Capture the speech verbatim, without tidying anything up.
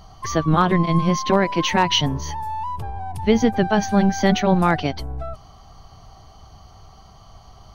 of modern and historic attractions. Visit the bustling Central Market.